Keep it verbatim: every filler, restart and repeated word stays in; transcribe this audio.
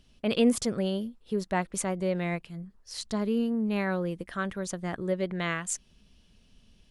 And instantly, he was back beside the American, studying narrowly the contours of that livid mask.